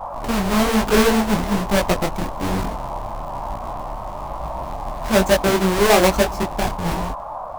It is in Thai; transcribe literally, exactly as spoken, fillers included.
แต่ว่าเราก็ยังเห็นถึงตัวปกติอยู่ใครจะไปรู้หรอว่าเขาคิดแบบนี้